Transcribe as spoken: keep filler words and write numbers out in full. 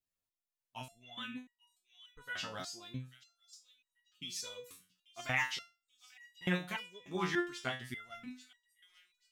of one professional wrestling piece of, of action. You know, kind of what was your perspective here when